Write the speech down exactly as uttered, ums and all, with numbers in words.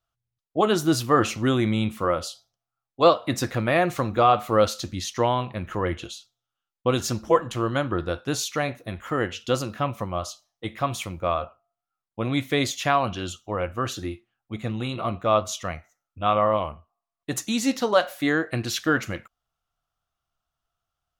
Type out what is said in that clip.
What does this verse really mean for us? Well, it's a command from God for us to be strong and courageous. But it's important to remember that this strength and courage doesn't come from us, it comes from God. When we face challenges or adversity, we can lean on God's strength, not our own. It's easy to let fear and discouragement